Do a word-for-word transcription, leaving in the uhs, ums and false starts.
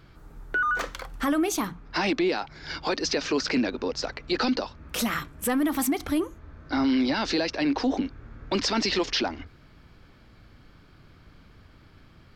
Hallo Micha. Hi Bea, heute ist ja Flo's Kindergeburtstag. Ihr kommt doch. Klar. Sollen wir noch was mitbringen? Ähm, ja, vielleicht einen Kuchen. Und zwanzig Luftschlangen.